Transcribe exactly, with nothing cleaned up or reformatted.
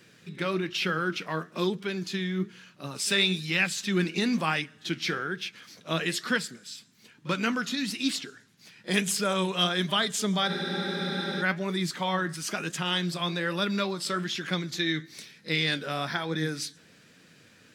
go to church are open to uh, saying yes to an invite to church, uh, it's Christmas. But number two is Easter. And so uh, invite somebody, grab one of these cards. It's got the times on there. Let them know what service you're coming to and uh, how it is.